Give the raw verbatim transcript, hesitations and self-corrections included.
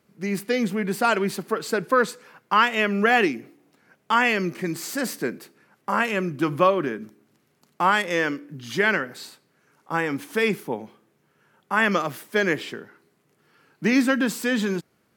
these things we decided. We said first, I am ready. I am consistent. I am devoted. I am generous. I am faithful. I am a finisher. These are decisions